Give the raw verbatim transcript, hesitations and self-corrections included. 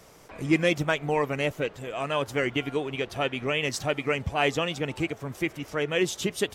You need to make more of an effort. I know it's very difficult when you got Toby Green. As Toby Green plays on, he's going to kick it from fifty-three metres, chips it